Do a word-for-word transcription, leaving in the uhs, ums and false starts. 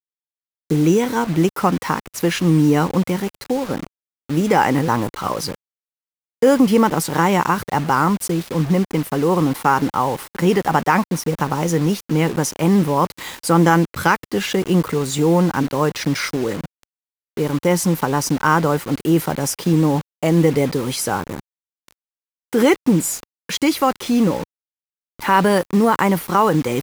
Leerer Blickkontakt zwischen mir und der Rektorin. Wieder eine lange Pause. Irgendjemand aus Reihe acht erbarmt sich und nimmt den verlorenen Faden auf, redet aber dankenswerterweise nicht mehr übers En-Wort, sondern praktische Inklusion an deutschen Schulen. Währenddessen verlassen Adolf und Eva das Kino. Ende der Durchsage. Drittens, Stichwort Kino. Habe nur eine Frau im Date